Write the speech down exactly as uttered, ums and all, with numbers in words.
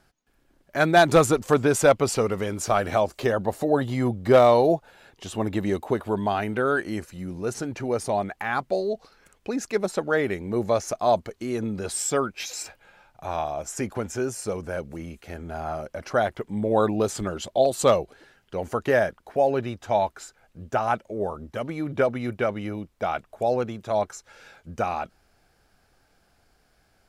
And that does it for this episode of Inside Healthcare. Before you go, just want to give you a quick reminder, if you listen to us on Apple, please give us a rating. Move us up in the search uh, sequences so that we can uh, attract more listeners. Also, don't forget, quality talks dot org, w w w dot quality talks dot org.